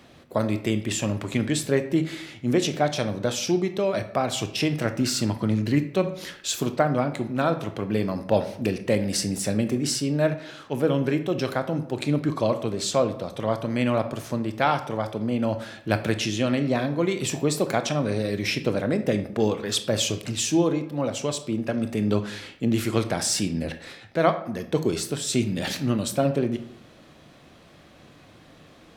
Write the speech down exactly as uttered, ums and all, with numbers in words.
quando i tempi sono un pochino più stretti. Invece Khachanov da subito è parso centratissimo con il dritto, sfruttando anche un altro problema un po' del tennis inizialmente di Sinner, ovvero un dritto giocato un pochino più corto del solito. Ha trovato meno la profondità, ha trovato meno la precisione agli angoli, e su questo Khachanov è riuscito veramente a imporre spesso il suo ritmo, la sua spinta, mettendo in difficoltà Sinner. Però detto questo, Sinner, nonostante le